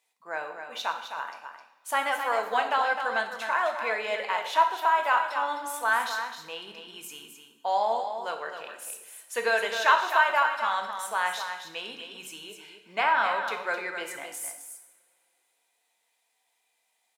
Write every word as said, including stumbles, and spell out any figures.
grow with Shopify. Sign up for a one dollar per month trial period at shopify.com slash made easy, all lowercase. So go to shopify.com slash made easy now to grow your business.